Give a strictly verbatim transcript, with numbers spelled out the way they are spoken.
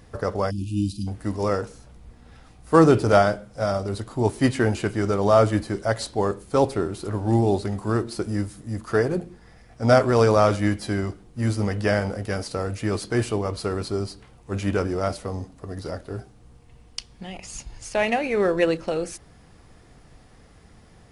markup language used in Google Earth. Further to that, uh, there's a cool feature in ShiftView that allows you to export filters and rules and groups that you've, you've created, and that really allows you to use them again against our geospatial web services, or G W S from, from Exactor. Nice. So I know you were really close